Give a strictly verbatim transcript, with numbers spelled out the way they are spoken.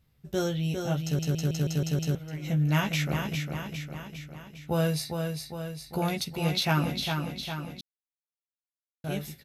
ability of him naturally was was was going to be a challenge. If